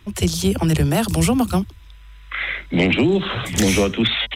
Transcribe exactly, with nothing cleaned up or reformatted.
Tellier en est le maire. Bonjour Morgan. Bonjour, bonjour à tous.